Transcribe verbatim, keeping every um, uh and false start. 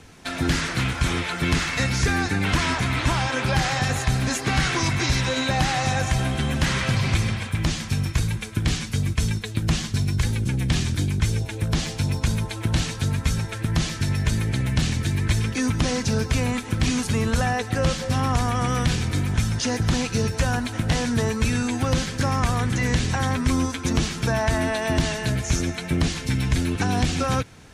Checkmate, you're done, and then you were gone. Did I move too fast? I thought